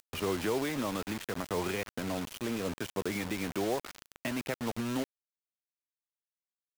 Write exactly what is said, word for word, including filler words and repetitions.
sowieso in. Dan het liefst zeg maar zo recht en dan slingeren tussen wat dingen, dingen door. En ik heb nog nooit